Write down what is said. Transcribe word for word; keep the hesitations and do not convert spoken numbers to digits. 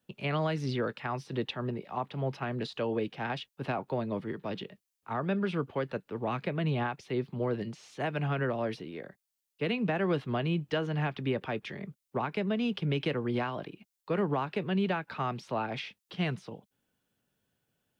It analyzes your accounts to determine the optimal time to stow away cash without going over your budget. Our members report that the Rocket Money app saved more than seven hundred dollars a year. Getting better with money doesn't have to be a pipe dream. Rocket Money can make it a reality. Go to rocketmoney dot com slash cancel.